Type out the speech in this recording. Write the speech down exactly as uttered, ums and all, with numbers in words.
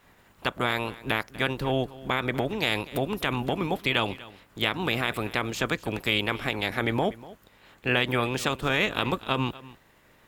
Tập đoàn đạt doanh thu ba mươi bốn nghìn bốn trăm bốn mươi mốt tỷ đồng, giảm mười hai phần trăm so với cùng kỳ năm hai nghìn không trăm hai mươi mốt. Lợi nhuận sau thuế ở mức âm